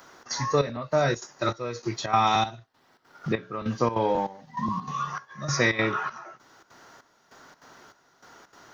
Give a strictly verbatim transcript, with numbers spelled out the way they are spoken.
de nota, es, trato de escuchar de pronto, no sé,